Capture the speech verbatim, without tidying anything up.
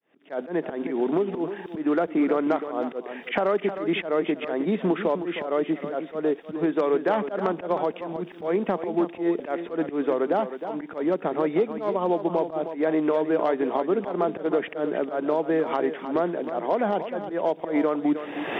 کردن تنگه هرمز رو به دولت ایران نخواهند داد. شرایط فعلی شرایط جنگی است، مشابه شرایطی که در سال دو هزار و ده در منطقه حاکم بود، با این تفاوت که در سال دو هزار و ده آمریکایی‌ها تنها یک ناو هواپیما یعنی ناو آیزنهاور در منطقه داشتند و ناو هری ترومن در حال حرکت به آب‌های ایران بود